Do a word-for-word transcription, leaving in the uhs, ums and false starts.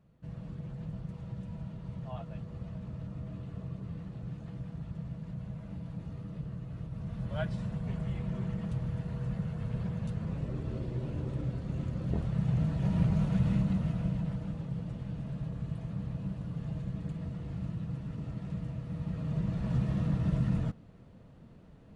Oh, thank you. Well, that's